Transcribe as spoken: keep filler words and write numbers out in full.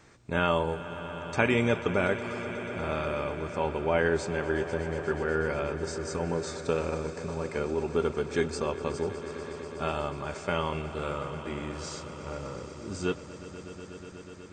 Now, tidying up the back uh, with all the wires and everything everywhere, uh, this is almost uh, kind of like a little bit of a jigsaw puzzle. Um, I found uh, these uh, zip